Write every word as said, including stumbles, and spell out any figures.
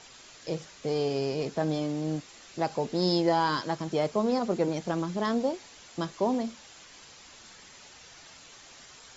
Este, también la comida, la cantidad de comida, porque mientras más grande, más come.